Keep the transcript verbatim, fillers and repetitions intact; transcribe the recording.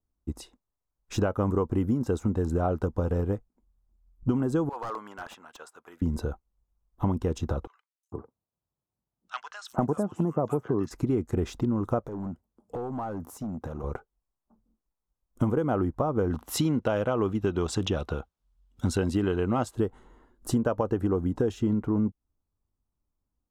Și dacă în vreo privință sunteți de altă părere, Dumnezeu vă va lumina și în această privință. Am încheiat citatul. Am putea spune, Am putea spune că apostolul scrie creștinul ca pe un om al țintelor. În vremea lui Pavel, ținta era lovită de o săgeată, însă în zilele noastre, ținta poate fi lovită și într-un